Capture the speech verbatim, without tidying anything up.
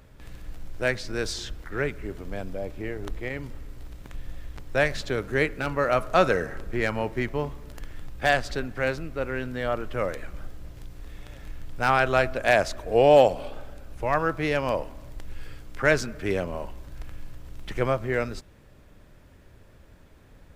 Thanks to this great group of men back here who came. Thanks to a great number of other P M O people, past and present, that are in the auditorium. Now I'd like to ask all former P M O, present P M O, to come up here on the